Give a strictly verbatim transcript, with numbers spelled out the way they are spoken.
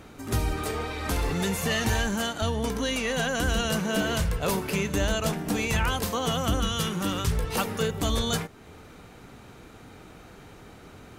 من سناها أو ضياها أو كذا ربي عطاها حط طلت